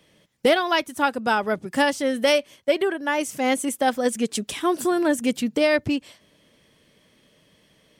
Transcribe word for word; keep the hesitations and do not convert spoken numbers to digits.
They don't like to talk about repercussions. They they do the nice fancy stuff. Let's get you counseling. Let's get you therapy.